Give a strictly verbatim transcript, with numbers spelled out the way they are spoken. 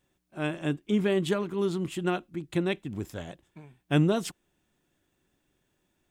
uh, and evangelicalism should not be connected with that. Mm. And that's